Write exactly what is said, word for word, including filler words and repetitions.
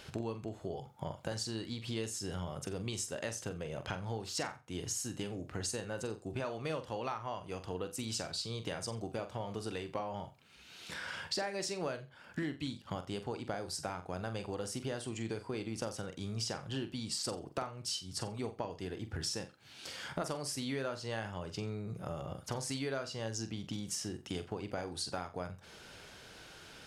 不温不火哦，但是 E P S 哈、哦、这个 miss 的 estimate 啊，盘后下跌 百分之四点五， 那这个股票我没有投啦哈、哦，有投的自己小心一点啊，这种股票通常都是雷包哦。下一个新闻，日币、哦、跌破一百五十大关，那美国的 C P I 数据对汇率造成了影响，日币首当其冲又暴跌了 百分之一。那从十一月到现在、哦、已经呃，从十一月到现在日币第一次跌破一百五十大关。